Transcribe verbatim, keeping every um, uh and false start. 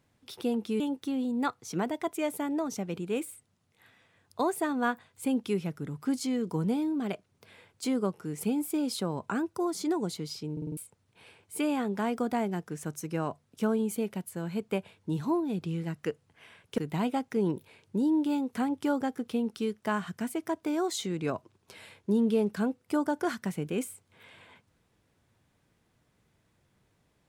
危研究研究員の島田克也さんのおしゃべりです。王さんはせんきゅうひゃくろくじゅうごねん生まれ、中国陝西省安徽市のご出身です。西安外語大学卒業、教員生活を経て日本へ留学、大学院人間環境学研究科博士課程を修了。人間環境学博士です。